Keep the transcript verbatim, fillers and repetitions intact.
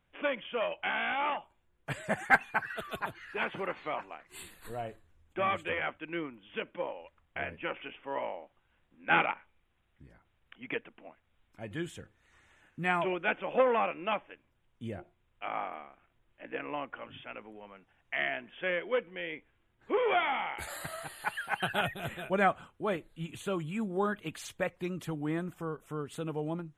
Think so, Al? That's what it felt like. Right. Dog Day Afternoon, Zippo, and right. Justice for All. Nada. Yeah. You get the point. I do, sir. Now, so that's a whole lot of nothing. Yeah. Uh, and then along comes Son of a Woman, and say it with me, hoo-ah! Well, now, wait, so you weren't expecting to win for, for Son of a Woman?